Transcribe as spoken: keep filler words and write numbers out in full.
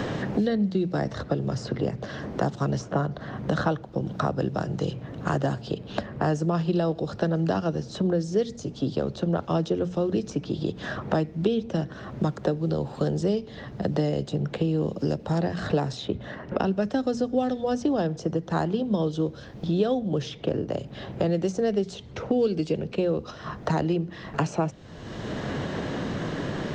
نن دوی باید خپل مسؤلیت د افغانستان د خلکو په مقابل باندې ادا کړي. زما هیله او غوښتنه هم دغه د څومره زر چې کیږي او څومره عاجل او فوري چې کیږي باید بیرته مکتبونه او ښوونځي د جنکیو لپاره خلاص شي. البته غوښه غواړم واضح وایم چې د تعلیم موضوع یو مشکل دی، یعنی د سینه د ټول د جنکیو تعلیم اساس